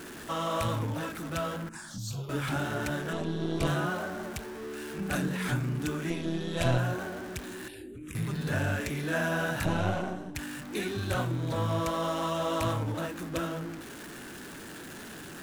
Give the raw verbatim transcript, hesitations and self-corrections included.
Allahu Akbar, Subhanallah, Alhamdulillah, La ilaha illallah.